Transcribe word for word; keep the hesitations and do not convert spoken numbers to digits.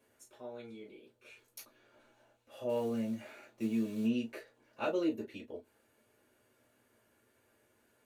Pauling unique. Pauling the unique. I believe the people.